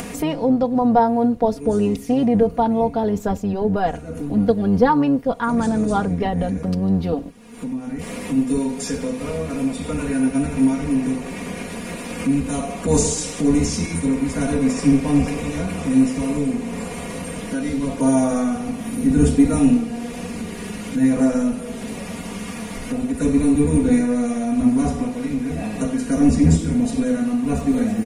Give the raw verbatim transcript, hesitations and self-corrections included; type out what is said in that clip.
untuk membangun pos polisi di depan lokalisasi Yobar untuk menjamin keamanan warga dan pengunjung. Untuk saya tahu ada masukan dari anak-anak kemarin untuk minta pos polisi kalau bisa ada di simpang setia yang selalu tadi Bapak Idrus bilang daerah, kalau kita bilang dulu daerah enam belas Kelapa Lingga, tapi sekarang sini sudah masuk daerah enam belas juga ya.